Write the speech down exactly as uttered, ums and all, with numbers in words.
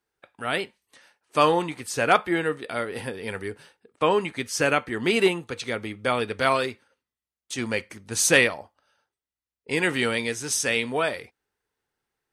right? Phone, you could set up your interview, uh, interview. Phone, you could set up your meeting, but you got to be belly to belly to make the sale. Interviewing is the same way.